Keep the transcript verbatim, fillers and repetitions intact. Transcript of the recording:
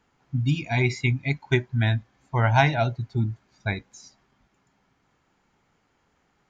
De-icing equipment for high altitude flights.